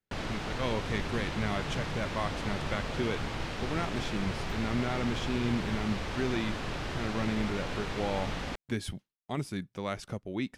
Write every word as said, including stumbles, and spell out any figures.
Like, oh, okay, great. Now I've checked that box. Now it's back to it. But we're not machines, and I'm not a machine, and I'm really kind of running into that brick wall. This, honestly, the last couple weeks,